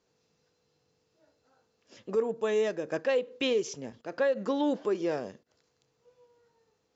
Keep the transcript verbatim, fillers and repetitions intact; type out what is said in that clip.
группа эго какая песня какая глупая